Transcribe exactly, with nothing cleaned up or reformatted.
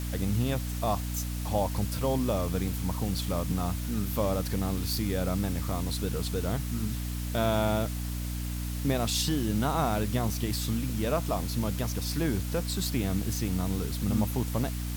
lägenhet att ha kontroll över informationsflödena mm. för att kunna analysera människan och så vidare och så vidare. Mm. Eh, medan Kina är ett ganska isolerat land som har ett ganska slutet system i sin analys, men de har fortfarande